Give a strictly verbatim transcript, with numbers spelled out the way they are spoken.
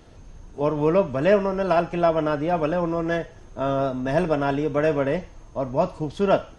और वो लोग भले उन्होंने लाल किला बना दिया, भले उन्होंने आ, महल बना लिए बड़े बड़े और बहुत खूबसूरत,